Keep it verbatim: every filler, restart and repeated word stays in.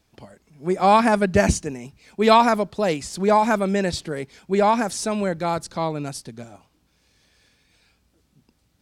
part. We all have a destiny. We all have a place. We all have a ministry. We all have somewhere God's calling us to go.